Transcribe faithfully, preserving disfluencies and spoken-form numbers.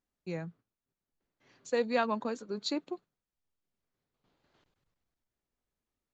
Yeah. Você viu alguma coisa do tipo?